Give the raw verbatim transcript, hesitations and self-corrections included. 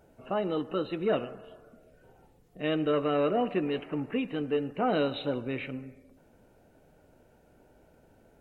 final perseverance and of our ultimate, complete and entire salvation